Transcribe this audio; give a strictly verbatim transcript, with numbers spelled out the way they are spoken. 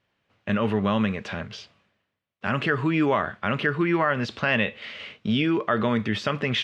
and overwhelming at times. I don't care who you are. I don't care who you are on this planet. You are going through something